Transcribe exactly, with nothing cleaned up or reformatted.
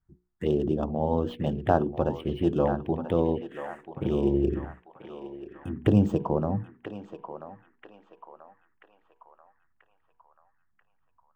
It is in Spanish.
eh, digamos, mental, por así decirlo, a un punto eh, intrínseco, ¿no?